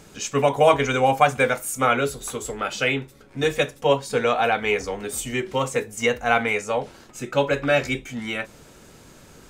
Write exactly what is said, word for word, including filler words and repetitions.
Je peux pas croire que je vais devoir faire cet avertissement-là sur, sur, sur ma chaîne. Ne faites pas cela à la maison. Ne suivez pas cette diète à la maison. C'est complètement répugnant.